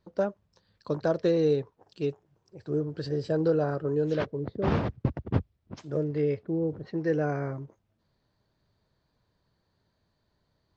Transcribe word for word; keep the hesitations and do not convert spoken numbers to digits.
Contarte que estuve presenciando la reunión de la comisión, donde estuvo presente la